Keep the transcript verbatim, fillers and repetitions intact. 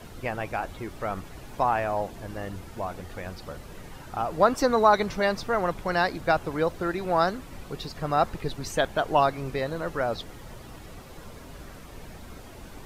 Again, I got to from File and then Log and Transfer. Uh, once in the Log and Transfer, I want to point out you've got the Real thirty-one, which has come up because we set that logging bin in our browser.